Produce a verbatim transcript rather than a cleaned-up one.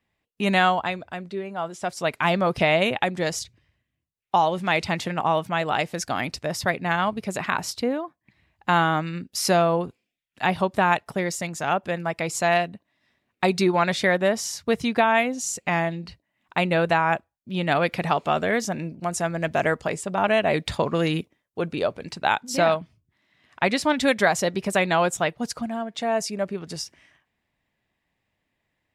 You know, I'm I'm doing all this stuff. So like, I'm okay. I'm just, all of my attention, all of my life is going to this right now because it has to. Um, so I hope that clears things up. And like I said, I do want to share this with you guys. And I know that, you know, it could help others. And once I'm in a better place about it, I totally would be open to that. Yeah. So I just wanted to address it because I know it's like, what's going on with Jess? You know, people just...